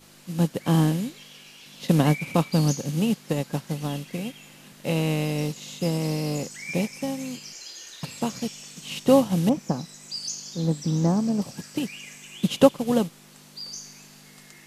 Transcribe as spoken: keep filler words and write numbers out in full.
מדען, שמאז הפך למדענית, כך הבנתי, שבעצם הפך את אשתו המתה לבינה מלאכותית. אשתו קראו לה